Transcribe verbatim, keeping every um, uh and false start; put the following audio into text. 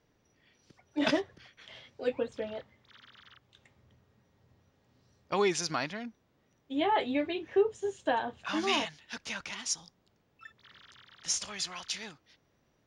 Like whispering it. Oh wait, is this my turn? Yeah, you're being Koops and stuff. Come oh on. Man, Hooktail Castle. The stories were all true.